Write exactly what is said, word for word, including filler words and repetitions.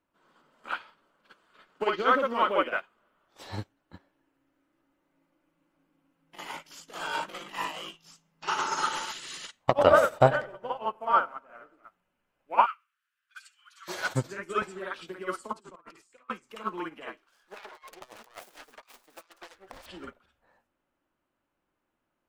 Wait, did I go the right way there? What oh, the fuck? There's a lot on fire right there, isn't there? Wow. This is the next reaction video sponsored by Disguised Gambling Game.